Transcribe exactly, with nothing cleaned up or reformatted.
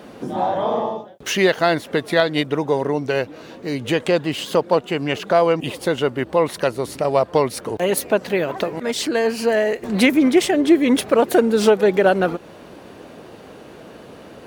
Przyjechałem specjalnie drugą rundę, gdzie kiedyś w Sopocie mieszkałem i chcę, żeby Polska została Polską. Jest patriotą. Myślę, że dziewięćdziesiąt dziewięć procent, że wygra.